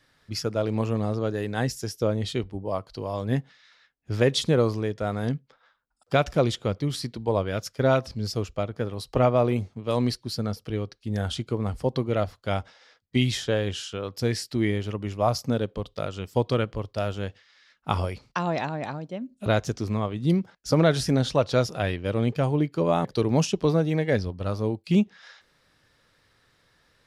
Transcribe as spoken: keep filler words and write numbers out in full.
by sa dali možno nazvať aj najcestovanejšie v Bubo aktuálne. Večne rozlietané. Katka Lišková, ty už si tu bola viackrát, my sme sa už párkrát rozprávali, veľmi skúsená sprievodkyňa, šikovná fotografka, píšeš, cestuješ, robíš vlastné reportáže, fotoreportáže. Ahoj. Ahoj, ahoj, ahojte. Rád ťa tu znova vidím. Som rád, že si našla čas aj Veronika Hulíková, ktorú môžete poznať inak aj z obrazovky.